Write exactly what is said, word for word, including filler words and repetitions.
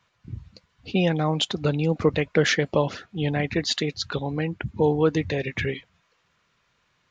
He announced the new protectorship of United States government over the territory.